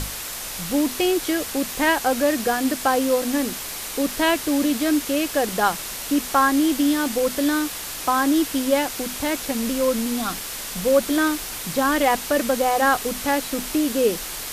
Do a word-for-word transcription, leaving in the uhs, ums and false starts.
बूह्टें च उत्थै अगर गंद पाई ओड़ङन उत्थै टूरिजम केह् करदा कि पानी दियां बोतलां पानी पियै उत्थै छंडी ओड़नियां बोतलां जां रैपर बगैरा उत्थै सुट्टी गे